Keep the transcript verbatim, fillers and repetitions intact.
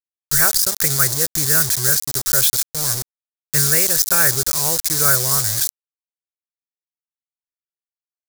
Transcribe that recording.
Perhaps something might yet be done to rescue the precious form, and lay it aside with all to thy lauders.